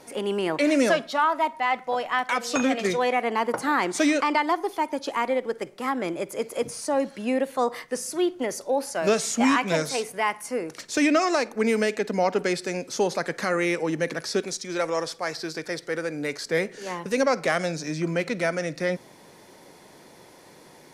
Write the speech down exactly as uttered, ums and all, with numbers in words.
Any meal. Any meal. So jar that bad boy up Absolutely. and you can enjoy it at another time. So you, and I love the fact that you added it with the gammon. It's it's it's so beautiful. The sweetness also. The sweetness. Yeah, I can taste that too. So you know, like when you make a tomato-basting sauce like a curry, or you make like certain stews that have a lot of spices, they taste better the next day. Yeah. The thing about gammons is you make a gammon in ten